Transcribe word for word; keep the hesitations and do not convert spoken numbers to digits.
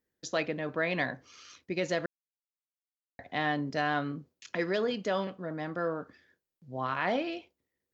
just like a no-brainer because every and um, I really don't remember why